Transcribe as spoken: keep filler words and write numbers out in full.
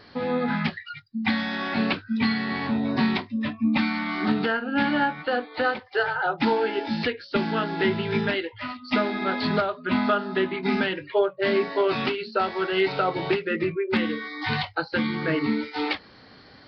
Da da da da da da. Boy, it's six oh one, baby, we made it. So much love and fun, baby, we made it. Port A, Port B, Starboard A, Starboard B, baby, we made it. I said we made it.